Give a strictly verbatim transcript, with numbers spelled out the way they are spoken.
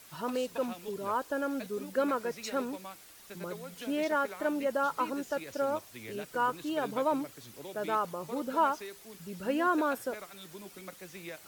अहमेकं पुरातनं दुर्गम् अगच्छम्। मध्ये रात्रं यदा अहं तत्र एकाकी अभवम् तदा बहुधा बिभयामास।